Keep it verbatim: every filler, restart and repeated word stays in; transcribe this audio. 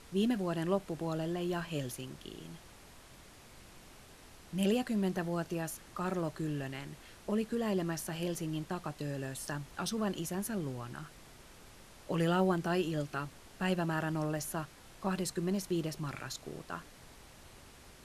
viime vuoden loppupuolelle ja Helsinkiin. neljäkymmentävuotias Karlo Kyllönen oli kyläilemässä Helsingin Takatöölössä asuvan isänsä luona. Oli lauantai-ilta, päivämäärän ollessa kahdeskymmenesviides marraskuuta.